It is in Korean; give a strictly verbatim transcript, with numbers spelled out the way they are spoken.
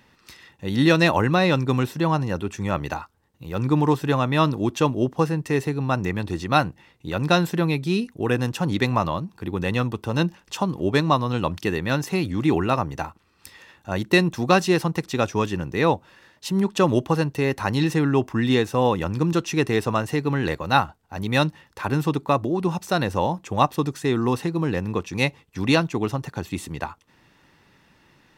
일 년에 얼마의 연금을 수령하느냐도 중요합니다. 연금으로 수령하면 오 점 오 퍼센트의 세금만 내면 되지만 연간 수령액이 올해는 천이백만 원, 그리고 내년부터는 천오백만 원을 넘게 되면 세율이 올라갑니다. 이땐 두 가지의 선택지가 주어지는데요. 십육 점 오 퍼센트의 단일 세율로 분리해서 연금저축에 대해서만 세금을 내거나 아니면 다른 소득과 모두 합산해서 종합소득세율로 세금을 내는 것 중에 유리한 쪽을 선택할 수 있습니다.